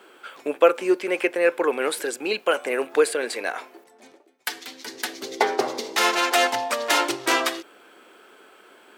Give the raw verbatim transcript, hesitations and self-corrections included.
Un partido tiene que tener por lo menos tres mil para tener un puesto en el Senado.